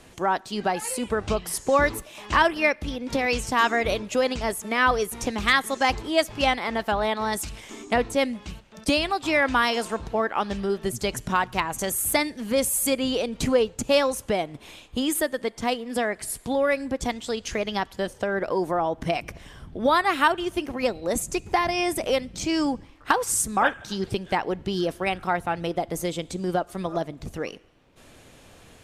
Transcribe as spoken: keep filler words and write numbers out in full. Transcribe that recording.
Brought to you by Superbook Sports out here at Pete and Terry's Tavern. And joining us now is Tim Hasselbeck, E S P N N F L analyst. Now, Tim, Daniel Jeremiah's report on the Move the Sticks podcast has sent this city into a tailspin. He said that the Titans are exploring potentially trading up to the third overall pick. One, how do you think realistic that is? And two, how smart do you think that would be if Ran Carthon made that decision to move up from eleven to three?